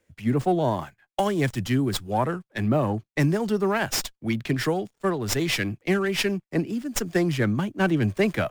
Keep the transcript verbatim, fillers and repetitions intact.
beautiful lawn. All you have to do is water and mow, and they'll do the rest. Weed control, fertilization, aeration, and even some things you might not even think of.